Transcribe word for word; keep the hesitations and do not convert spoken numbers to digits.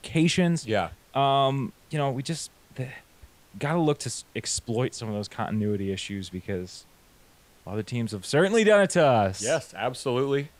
locations. Yeah. Um, you know, we just got to look to s- exploit some of those continuity issues because other teams have certainly done it to us. Yes, absolutely.